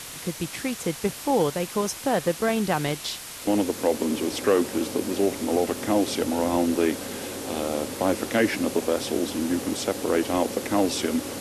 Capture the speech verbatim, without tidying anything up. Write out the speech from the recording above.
could be treated before they cause further brain damage. One of the problems with stroke is that there's often a lot of calcium around the uh, bifurcation of the vessels, and you can separate out the calcium